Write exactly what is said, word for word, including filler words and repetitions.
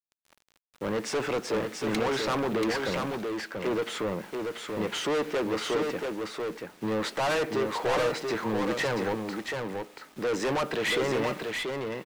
Клонете в ръце, не може само да искаме и да псуваме. Не псувайте, а гласувайте. Не оставяйте хора с технологичен вод да вземат решение